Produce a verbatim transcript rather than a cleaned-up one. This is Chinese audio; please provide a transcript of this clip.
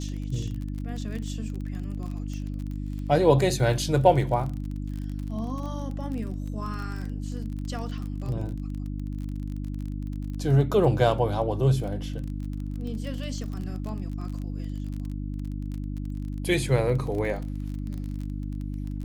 吃一吃、嗯、一般谁会吃薯片那么多好吃的？而且我更喜欢吃那爆米花。哦，爆米花是焦糖爆米花吗、嗯、就是各种各样的爆米花我都喜欢吃。你记得最喜欢的爆米花口味是什么？最喜欢的口味啊，